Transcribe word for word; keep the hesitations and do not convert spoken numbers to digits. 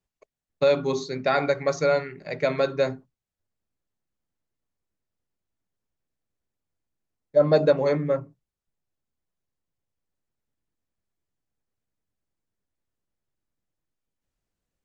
طيب بص، انت عندك مثلا كم مادة؟ كم مادة مهمة؟